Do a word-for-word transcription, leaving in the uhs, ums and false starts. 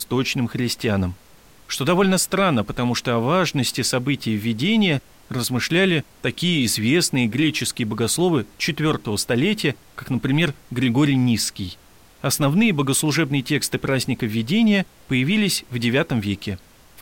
восточным христианам. Что довольно странно, потому что о важности событий видения размышляли такие известные греческие богословы четвёртого столетия, как, например, Григорий Нисский. Основные богослужебные тексты праздника Введения появились в девятом веке.